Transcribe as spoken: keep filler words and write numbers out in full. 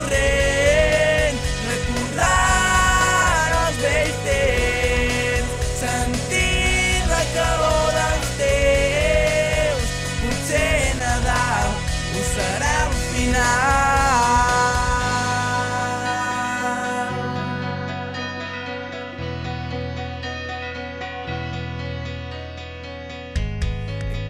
Recordar els vells temps, sentir la calor dels teus. Potser Nadal ho serà al final.